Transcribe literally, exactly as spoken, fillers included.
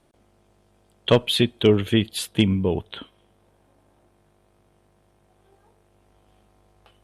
Topsy-turvy steamboat.